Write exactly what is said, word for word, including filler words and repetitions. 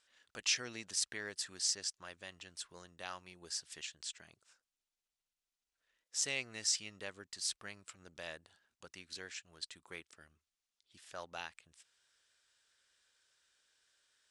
but surely the spirits who assist my vengeance will endow me with sufficient strength." Saying this, he endeavored to spring from the bed, but the exertion was too great for him. He fell back and